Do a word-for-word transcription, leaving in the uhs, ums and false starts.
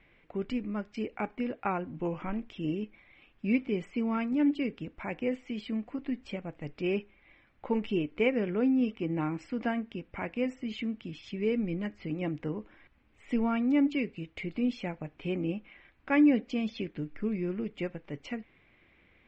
Kuti Makji Abdul al-Burhan ki Yude Siwa Nyamju ki Page Sishun Kutu Chebatate Konki Debe Lonyi ki Nang Sudan ki Page Sishun ki Shiwe Minatsu Nyamdo Siwa Nyamju ki Tudun Shakwa Teni Kanyo Jenshik Tu Gyur Yulu Jebata Chab